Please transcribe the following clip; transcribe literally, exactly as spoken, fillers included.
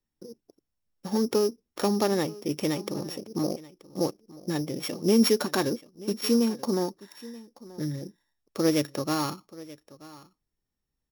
本当頑張らないといけないと思うんですよ。もう、もう、なんて言うんでしょう。年中かかる。一年この、うん、プロジェクトが、